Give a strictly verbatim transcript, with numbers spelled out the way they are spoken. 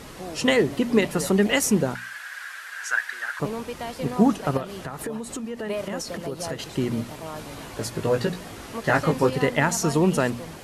Schnell, gib mir etwas von dem Essen da, sagte Jakob. Gut, aber dafür musst du mir dein Erstgeburtsrecht geben. Das bedeutet, Jakob wollte der erste Sohn sein